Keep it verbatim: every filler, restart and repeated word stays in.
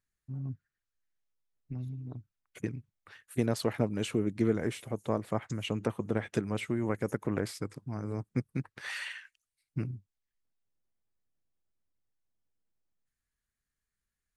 في في ناس واحنا بنشوي بتجيب العيش تحطه على الفحم عشان تاخد ريحة المشوي وبعد كده تاكل العيش سادة.